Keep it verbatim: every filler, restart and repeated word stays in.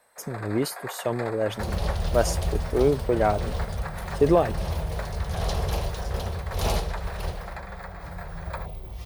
Невісту всьому лежному, вас пітрую болярину. Сідлай!